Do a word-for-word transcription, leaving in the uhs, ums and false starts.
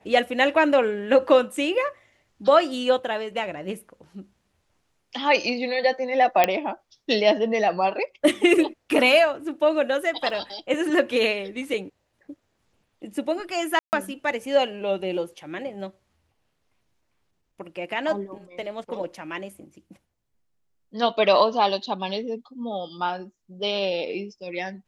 Y al final cuando lo consiga, voy y otra vez le agradezco. Ay, y si uno ya tiene la pareja, ¿le hacen el amarre? Creo, supongo, no sé, pero eso es lo que dicen. Supongo que es algo así parecido a lo de los chamanes, ¿no? Porque acá no tenemos como chamanes en sí. No, pero, o sea, los chamanes es como más de historia